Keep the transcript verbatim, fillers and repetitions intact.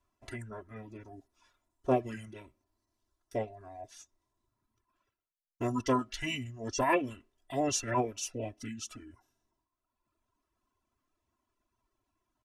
pain right now that'll probably end up falling off. Number thirteen, which I would, honestly, I would swap these two.